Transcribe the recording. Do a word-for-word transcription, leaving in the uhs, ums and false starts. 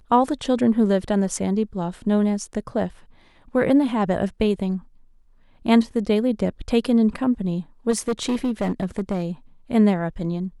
All the children who lived on the sandy bluff known as the Cliff were in the habit of bathing, and the daily dip taken in company was the chief event of the day, in their opinion.